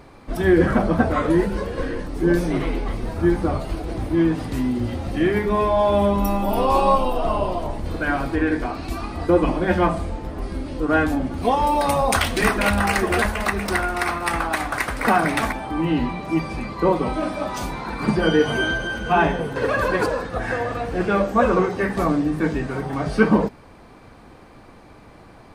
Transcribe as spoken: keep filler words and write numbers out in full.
じゅうまたに、じゅうに、じゅうさん、じゅうよん、じゅうご。答えを当てれるか。どうぞお願いします。ドラえもん。おお。出たー。ドラえもんでした。さん、に、いち、どうぞ。こちらです。はい。えっとまずお客様に見せていただきましょう。